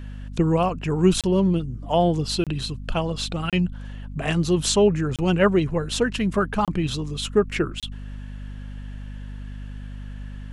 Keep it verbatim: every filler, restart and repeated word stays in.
Throughout Jerusalem and all the cities of Palestine, bands of soldiers went everywhere searching for copies of the Scriptures.